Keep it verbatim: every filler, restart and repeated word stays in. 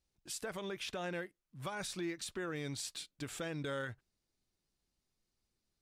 Stefan Lichtsteiner, vastly experienced defender.